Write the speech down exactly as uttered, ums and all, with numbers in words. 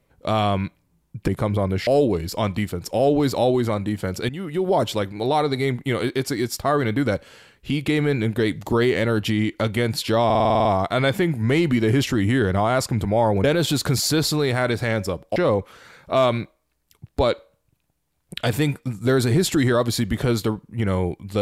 Um, they comes on the show, always on defense, always, always on defense. And you, you'll watch like a lot of the game, you know, it, it's, it's tiring to do that. He came in in great, great energy against Ja. And I think maybe the history here, and I'll ask him tomorrow, when Dennis just consistently had his hands up show. Um, but I think there's a history here, obviously, because the, you know, the,